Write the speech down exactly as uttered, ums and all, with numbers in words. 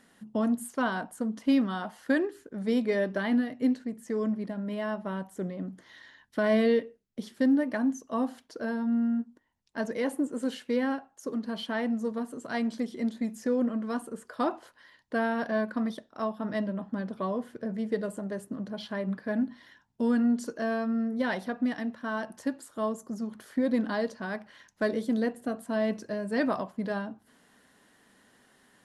Und zwar zum Thema fünf Wege, deine Intuition wieder mehr wahrzunehmen. Weil ich finde ganz oft, ähm also erstens ist es schwer zu unterscheiden, so was ist eigentlich Intuition und was ist Kopf. Da, äh, komme ich auch am Ende noch mal drauf, äh, wie wir das am besten unterscheiden können. Und, ähm, ja, ich habe mir ein paar Tipps rausgesucht für den Alltag, weil ich in letzter Zeit, äh, selber auch wieder